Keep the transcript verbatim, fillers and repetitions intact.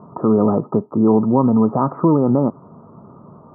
to realize that the old woman was actually a man.